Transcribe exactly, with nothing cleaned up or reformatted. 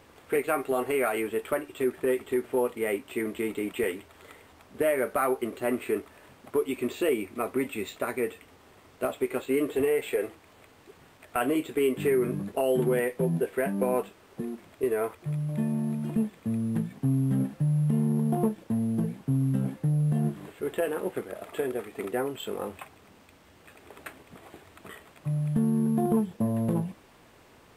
For example, on here I use a twenty-two thirty-two forty-eight tuned G D G. They're about in tension, but you can see my bridge is staggered. That's because the intonation, I need to be in tune all the way up the fretboard, you know. Shall we turn that up a bit? I've turned everything down somehow.